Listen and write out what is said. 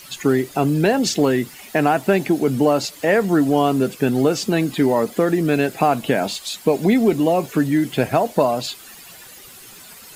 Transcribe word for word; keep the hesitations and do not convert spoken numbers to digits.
ministry immensely, and I think it would bless everyone that's been listening to our thirty-minute podcasts. But we would love for you to help us